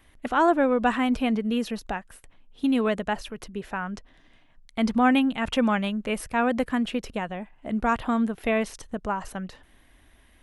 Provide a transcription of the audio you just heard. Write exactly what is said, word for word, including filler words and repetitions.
If Oliver were behindhand in these respects, he knew where the best were to be found, and morning after morning they scoured the country together, and brought home the fairest that blossomed.